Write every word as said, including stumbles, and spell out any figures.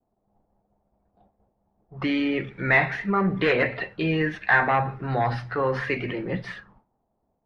The maximum depth is above Moscow city limits.